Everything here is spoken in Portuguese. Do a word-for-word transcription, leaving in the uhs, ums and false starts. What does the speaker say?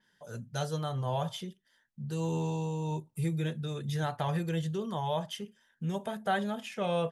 da Zona Norte do Rio Grande do, de Natal, Rio Grande do Norte, no Partage Norte Shopping.